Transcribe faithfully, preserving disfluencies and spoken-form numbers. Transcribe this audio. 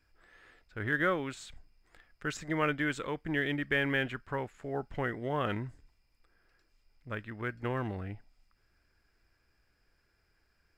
So here goes. First thing you want to do is open your Indie Band Manager Pro four point one like you would normally.